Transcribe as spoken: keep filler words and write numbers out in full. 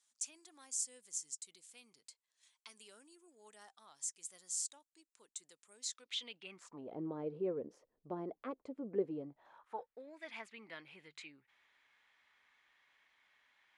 tender my services to defend it, and the only reward I ask is that a stop be put to the proscription against me and my adherents by an act of oblivion for all that has been done hitherto.